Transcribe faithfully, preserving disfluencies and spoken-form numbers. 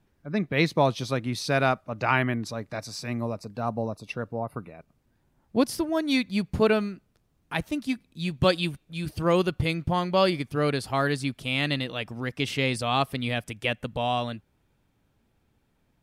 I think baseball is just like you set up a diamond. It's like that's a single, that's a double, that's a triple. I forget. What's the one you, you put them? I think you, you but you you throw the ping pong ball. You could throw it as hard as you can, and it like ricochets off, and you have to get the ball and